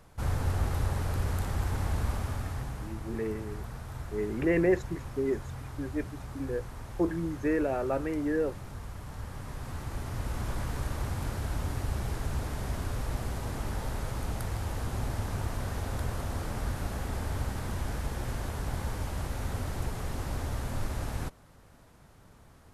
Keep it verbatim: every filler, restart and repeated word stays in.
Il voulait, et il aimait ce qu'il faisait, ce qu'il faisait puisqu'il produisait la, la meilleure.